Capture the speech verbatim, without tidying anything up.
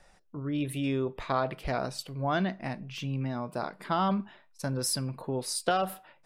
review podcast one at gmail dot com. Send us some cool stuff.